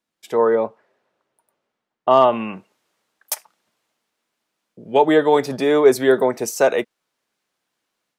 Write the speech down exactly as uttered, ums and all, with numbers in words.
tutorial. Um, what we are going to do is we are going to set a